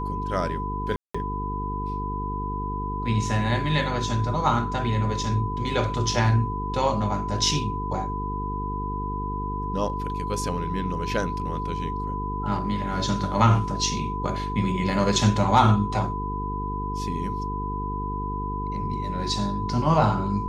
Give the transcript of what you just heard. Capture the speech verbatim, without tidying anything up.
contrario. Perché? Quindi sei nel millenovecentonovanta, milleottocentonovantacinque. No, perché qua siamo nel millenovecentonovantacinque. Ah, millenovecentonovantacinque, quindi millenovecentonovanta. Sì. E millenovecentonovanta.